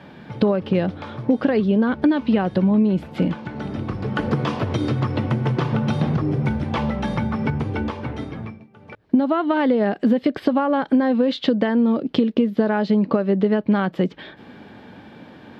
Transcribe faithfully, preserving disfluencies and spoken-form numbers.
Токіо. Україна на п'ятому місці. Нова Валія зафіксувала найвищу денну кількість заражень ковід дев'ятнадцять.